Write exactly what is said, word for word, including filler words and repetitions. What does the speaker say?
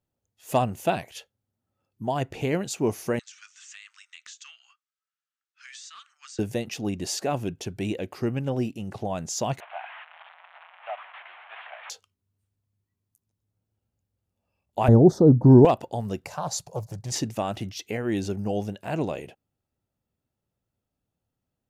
Fun fact, my parents were friends with the family next door, whose son was eventually discovered to be a criminally inclined psychopath. I also grew up on the cusp of the disadvantaged areas of northern Adelaide.